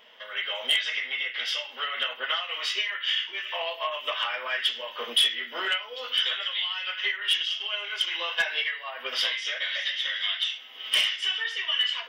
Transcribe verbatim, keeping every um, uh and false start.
There we go. Music and media consultant Bruno Del Bernardo is here with all of the highlights. Welcome to you, Bruno. Another live appearance. You're spoiling us. We love having you here live with us. Thank you guys. Thanks very much. So first we want to talk